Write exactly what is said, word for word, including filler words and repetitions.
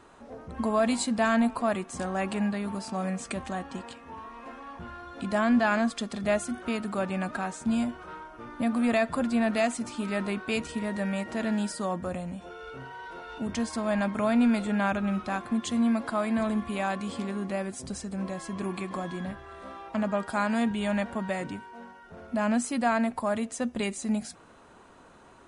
Govorit će Dane Korica, legenda jugoslovenske atletike. I dan danas, četrdeset pet godina kasnije, njegovi rekordi na deset hiljada i pet hiljada metara nisu oboreni. Učestvovao je na brojnim međunarodnim takmičenjima kao i na olimpijadi hiljadu devetsto sedamdeset druge. godine, a na Balkanu je bio nepobediv. Danas je Dane Korica predsjednik